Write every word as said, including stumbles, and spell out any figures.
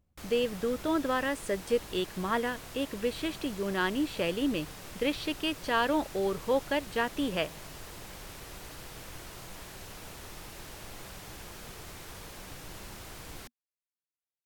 देवदूतों द्वारा सज्जित एक माला एक विशिष्ट यूनानी शैली में दृश्य के चारों ओर होकर जाती है।